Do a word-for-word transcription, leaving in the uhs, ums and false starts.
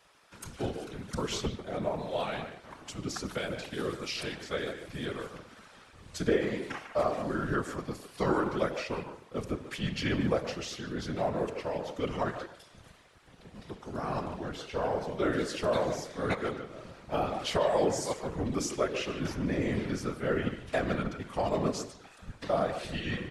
both in person and online, to this event here at the Sheikh Zayed Theatre. Today, uh, we're here for the third lecture of the P G M lecture series in honor of Charles Goodhart. Look around, where's Charles? Oh, there he is, Charles. Very good. Uh, Charles, for whom this lecture is named, is a very eminent economist. Uh, he